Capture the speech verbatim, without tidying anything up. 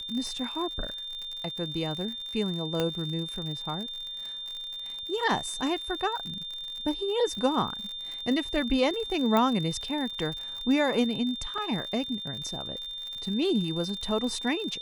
Mister Harper," echoed the other, feeling a load removed from his heart. "Yes, I had forgotten. But he is gone, and if there be anything wrong in his character, we are in entire ignorance of it. To me he was a total stranger."